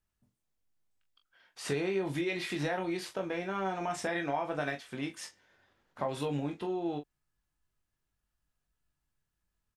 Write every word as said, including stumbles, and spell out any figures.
Sei, eu vi, eles fizeram isso também na, numa série nova da Netflix. Causou muito.